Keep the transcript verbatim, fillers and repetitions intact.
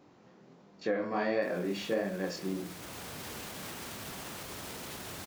Jerimiah Alysia and Lesley